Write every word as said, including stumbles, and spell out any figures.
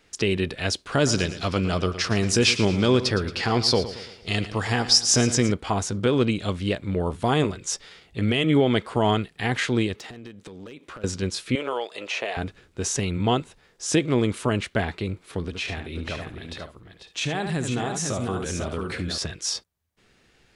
stated as president of another transitional military council, and perhaps sensing the possibility of yet more violence, Emmanuel Macron actually attended the late president's funeral in Chad the same month, signaling French backing for the Chadian government. Chad has not suffered another coup since.